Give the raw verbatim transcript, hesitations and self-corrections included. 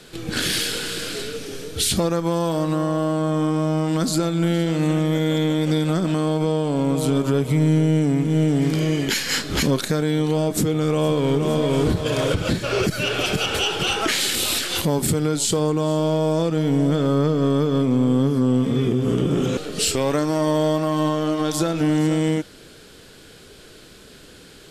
سربانا مزلین هم آواز رحیم آخری غافل را غافل سالاری سربانا مزلین